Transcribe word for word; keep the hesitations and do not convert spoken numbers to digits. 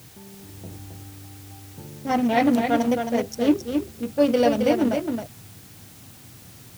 பாருங்க நம்ம கலந்து கலந்து வச்சு இப்போ இதுல வந்து நம்ம நம்ம